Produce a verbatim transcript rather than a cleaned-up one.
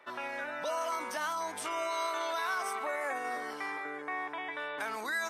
But I'm down to one last breath, and we're